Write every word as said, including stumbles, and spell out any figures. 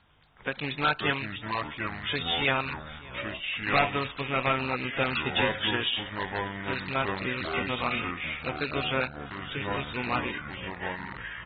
takim znakiem chrześcijan, bardzo rozpoznawalny na całym świecie jest krzyż. To jest znak, który jest rozpoznawalny, dlatego że Chrystus umarł.